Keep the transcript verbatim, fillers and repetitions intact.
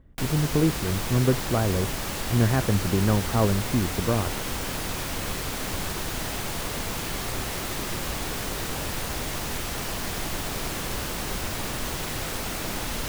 Even the policemen numbered slyly, and there happened to be no prowling thieves abroad.